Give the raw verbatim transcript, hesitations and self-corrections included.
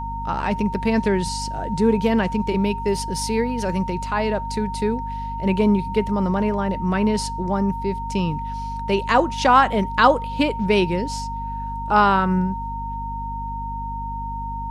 Uh, I think the Panthers uh, do it again. I think they make this a series. I think they tie it up two two. And again, you can get them on the money line at minus one fifteen. They outshot and out-hit Vegas. Um,